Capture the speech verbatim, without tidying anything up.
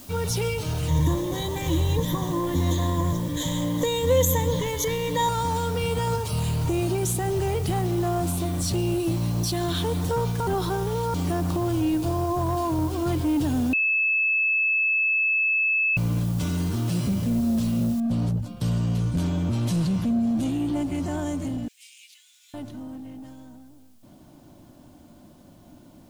मुझे तुम नहीं भूलना, तेरे संग जीना मेरा, तेरे संग ढलना सच्ची चाहतों का कोई मोल ना। तेरे बिन नहीं लगदा दिल ढोलना।